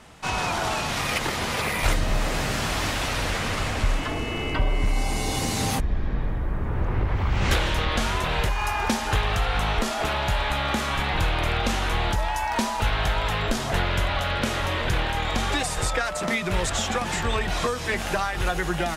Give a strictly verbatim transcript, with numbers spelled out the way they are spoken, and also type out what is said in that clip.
This has got to be the most structurally perfect dive that I've ever done.